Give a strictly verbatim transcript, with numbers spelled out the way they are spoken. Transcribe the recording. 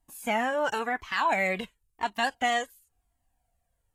so overpowered about this.